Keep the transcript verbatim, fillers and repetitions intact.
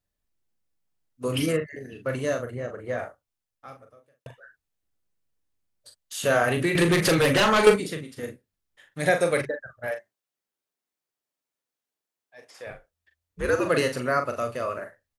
बोलिए। बढ़िया बढ़िया बढ़िया। आप बताओ क्या। अच्छा, रिपीट रिपीट चल रहे हैं क्या हम आगे पीछे पीछे? मेरा तो बढ़िया चल रहा है। अच्छा। मेरा तो बढ़िया चल रहा है, आप बताओ क्या हो रहा है।